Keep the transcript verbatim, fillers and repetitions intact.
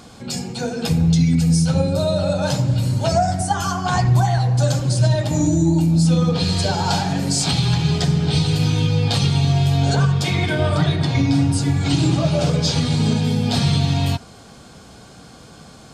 Deep inside, words are like weapons, they move sometimes. I need a repeat to hurt you.